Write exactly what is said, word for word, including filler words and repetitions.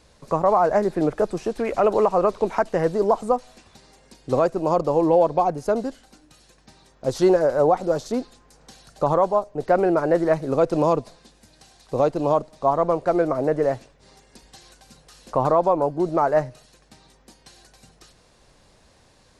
كهرباء على الاهلي في الميركاتو الشتوي. انا بقول لحضراتكم حتى هذه اللحظه لغايه النهارده اهو اللي هو أربعة ديسمبر ألفين وواحد وعشرين كهرباء مكمل مع النادي الاهلي لغايه النهارده لغايه النهارده كهرباء مكمل مع النادي الاهلي. كهرباء موجود مع الاهلي.